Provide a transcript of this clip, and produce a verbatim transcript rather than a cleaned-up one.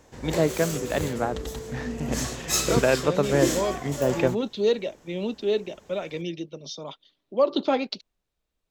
مين اللي هيكمل الانمي بعد؟ ده البطل يعني مات. هو مين اللي هيكمل؟ بيموت ويرجع، بيموت ويرجع، فلا جميل جدا الصراحه. وبرضه في حاجات